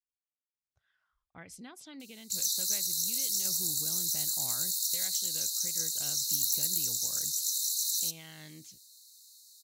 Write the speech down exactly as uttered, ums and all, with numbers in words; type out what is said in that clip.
All right, so now it's time to get into it. So, guys, if you didn't know who Will and Ben are, they're actually the creators of the Gundy Awards. And